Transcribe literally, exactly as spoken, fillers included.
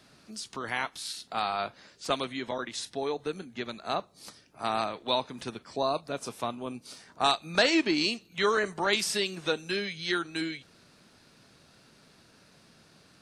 Perhaps uh, some of you have already spoiled them and given up. Uh, welcome to the club. That's a fun one. Uh, maybe you're embracing the new year, new year.